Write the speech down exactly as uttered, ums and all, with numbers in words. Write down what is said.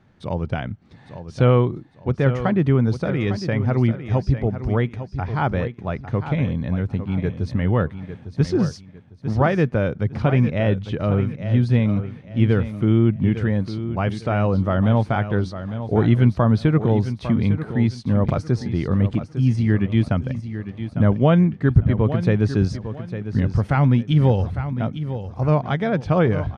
It's all the time. It's all the time. So what they're so trying to do in the study is saying, how do we help people break a habit like cocaine? And they're thinking that this may work. This is right at the, the cutting edge of using either food, nutrients, lifestyle, environmental factors, or even pharmaceuticals to increase neuroplasticity or make it easier to do something. Now, one group of people could say this is you know, profoundly evil. Now, although I got to tell you,